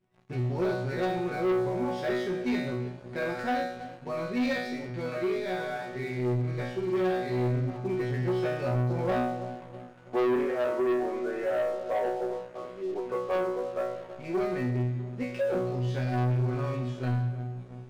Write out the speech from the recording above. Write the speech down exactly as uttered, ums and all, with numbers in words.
Igual, era famosa, eso entiendo. Carvajal, buenos días, en toda la griega, amiga suya, juntos ellos saludan. ¿Cómo va? Buen día, buen día, Pau, un gusto estar en contacto. Igualmente, ¿de qué lo acusa el gobernador Insula?